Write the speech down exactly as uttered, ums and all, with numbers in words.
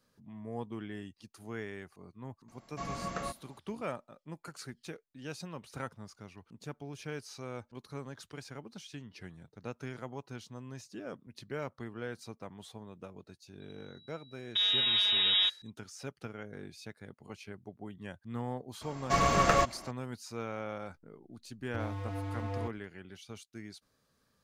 модулей, гитвеев. Ну, вот эта структура, ну, как сказать, те, я все равно абстрактно скажу. У тебя получается, вот когда на экспрессе работаешь, у тебя ничего нет. Когда ты работаешь на Nest, у тебя появляются там, условно, да, вот эти гарды, сервисы, интерсепторы, всякая прочая бубуйня. Но, условно, когда становится у тебя там в контроллере или что ж ты